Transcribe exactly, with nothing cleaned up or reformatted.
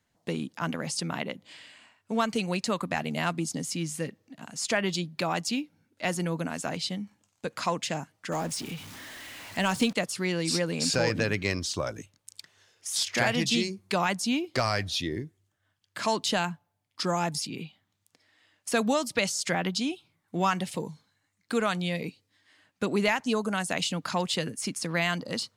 be underestimated. One thing we talk about in our business is that uh, strategy guides you as an organisation, but culture drives you. And I think that's really, really important. Say that again slowly. Strategy, Strategy guides you. Guides you. Culture drives you. So world's best strategy, wonderful, good on you. But without the organisational culture that sits around it,